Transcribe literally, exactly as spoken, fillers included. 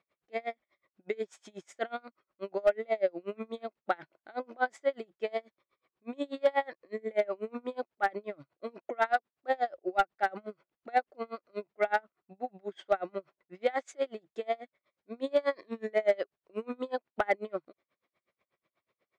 ke besisang gole umiekpa angbaselike miye le umiekpa nio nkura kpe wakamu kpeku nkura bubusuamu viaselike miye le umiekpa nio